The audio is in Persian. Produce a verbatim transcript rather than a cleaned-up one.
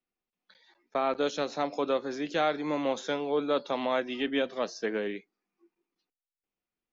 فرداش از هم خداحافظی کردیم و محسن قول داد تا ماه دیگه بیاد خواستگاری.